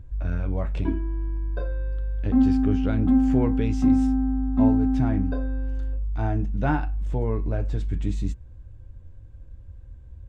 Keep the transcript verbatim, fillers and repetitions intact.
uh, working. It just goes round four bases all the time, and that four letters produces